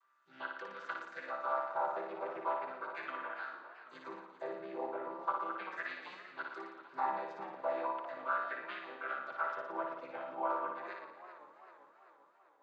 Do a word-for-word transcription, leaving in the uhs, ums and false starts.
ಮತ್ತೊಂದು ಸಂಸ್ಥೆಯಾದ ಖಾಸಗಿ ವಹಿವಾಟಿನ ಬಗ್ಗೆ ನೋಡೋಣ. ಇದು ಎಲ್ ಬಿ ಒಗಳು ಹತೋಟಿ ಖರೀದಿ ಮತ್ತು ಮ್ಯಾನೇಜ್ಮೆಂಟ್ ಬಯೋಟ್ ಎಂಬ ಎಂ ಬಿ ಒಗಳಂತಹ ಚಟುವಟಿಕೆಗಳನ್ನು ಒಳಗೊಂಡಿದೆ.